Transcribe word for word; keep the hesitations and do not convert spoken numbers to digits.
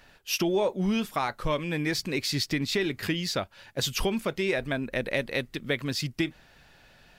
store udefra kommende, næsten eksistentielle kriser, altså trumfer det, at man, at, at, at hvad kan man sige, det